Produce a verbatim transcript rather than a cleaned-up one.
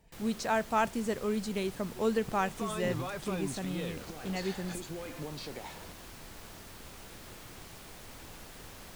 which are parties that originate from older parties that Kyrgyzstani inhabitants